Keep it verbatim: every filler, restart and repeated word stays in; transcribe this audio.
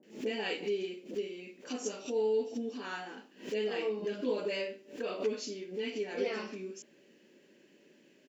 then like they they cause a whole hoo-ha lah then like the two of them got approach him then he like very confused